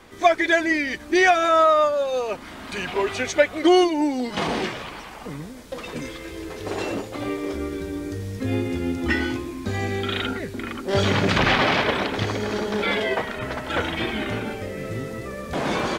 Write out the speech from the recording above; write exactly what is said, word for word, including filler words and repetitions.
Funkadeli! Ja! Die Brötchen schmecken gut!